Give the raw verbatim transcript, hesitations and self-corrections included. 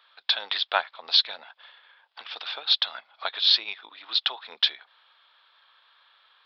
but turned his back on the scanner, and for the first time I could see who he was talking to.